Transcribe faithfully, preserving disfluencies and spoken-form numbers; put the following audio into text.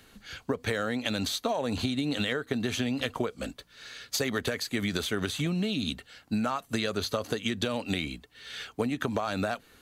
repairing and installing heating and air conditioning equipment. SaberTechs give you the service you need, not the other stuff that you don't need. When you combine that